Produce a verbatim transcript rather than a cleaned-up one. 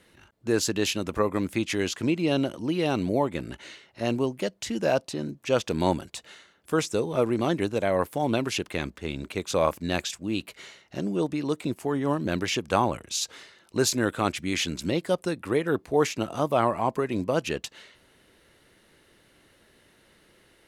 This edition of the program features comedian Leanne Morgan, and we'll get to that in just a moment. First, though, a reminder that our fall membership campaign kicks off next week, and we'll be looking for your membership dollars. Listener contributions make up the greater portion of our operating budget.